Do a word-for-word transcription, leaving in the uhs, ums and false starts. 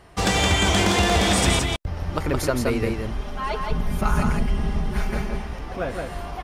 Look at him sunbathing. Fag.